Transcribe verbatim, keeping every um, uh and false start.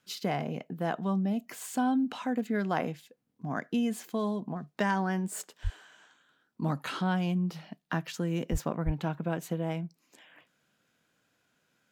each day that will make some part of your life more easeful, more balanced, more kind, actually, is what we're going to talk about today.